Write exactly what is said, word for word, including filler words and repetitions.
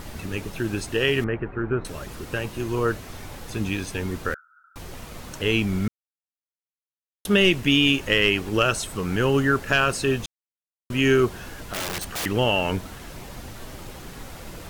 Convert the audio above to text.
to make it through this day, to make it through this life. We thank you, Lord. It's in Jesus' name we pray. Amen. This may be a less familiar passage to you. Uh, it's pretty long.